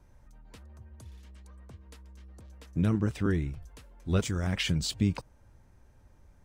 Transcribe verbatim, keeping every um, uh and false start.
Number three. Let your actions speak.